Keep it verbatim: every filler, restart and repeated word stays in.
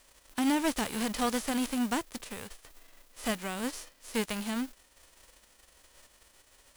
"I never thought you had told us anything but the truth," said Rose, soothing him.